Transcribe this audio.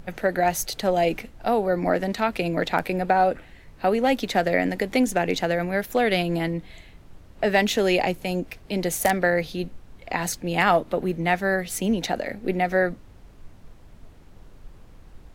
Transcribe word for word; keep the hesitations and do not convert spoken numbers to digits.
I've progressed to like, oh, we're more than talking. We're talking about how we like each other and the good things about each other, and we were flirting. And eventually, I think in December, he asked me out, but we'd never seen each other. We'd never